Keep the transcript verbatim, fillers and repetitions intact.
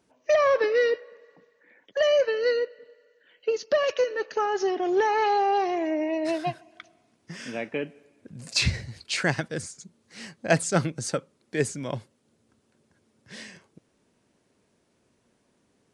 Love it, leave it, he's back in the closet alive. Is that good? Travis, that song was abysmal.